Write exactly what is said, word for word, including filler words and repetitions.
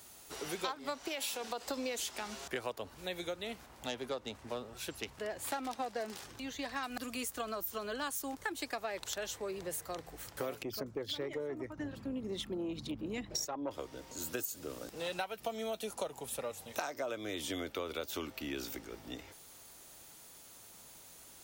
Wygodniej. Albo pieszo, bo tu mieszkam. Piechotą. Najwygodniej? Najwygodniej, bo szybciej. Samochodem. Już jechałam na drugiej stronie, od strony lasu. Tam się kawałek przeszło i bez korków. Korki są pierwszego. No nie, samochodem zresztą nigdyśmy nie jeździli, nie? Samochodem, zdecydowanie. Nie, nawet pomimo tych korków srocznych. Tak, ale my jeździmy tu od Raculki i jest wygodniej.